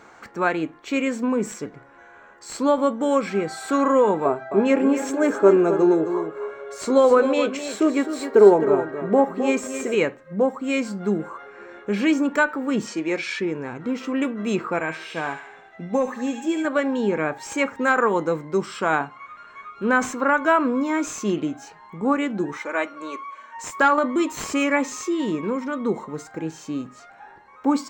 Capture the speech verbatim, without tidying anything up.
творит через мысль. Слово Божье сурово, мир неслыханно глух. Слово меч судит строго, Бог есть свет, Бог есть дух. Жизнь как выси вершина, лишь в любви хороша. Бог единого мира, всех народов душа. Нас врагам не осилить, горе душ роднит. Стало быть, всей России нужно дух воскресить. Пусть